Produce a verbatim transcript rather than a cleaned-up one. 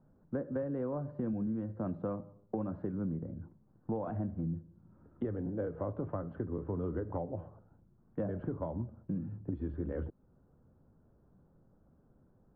Hvad, hvad laver ceremonimesteren så under selve middagen? Hvor er han henne? Jamen, øh, først og fremmest skal du have fundet ud af, hvem kommer. Ja. Hvem skal komme? Mm. Det vil sige, at skal laves